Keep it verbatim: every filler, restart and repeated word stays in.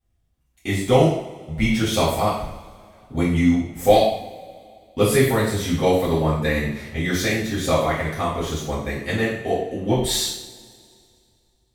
is don't beat yourself up when you fall. Let's say, for instance, you go for the one thing and you're saying to yourself, I can accomplish this one thing. And then, oh, whoops,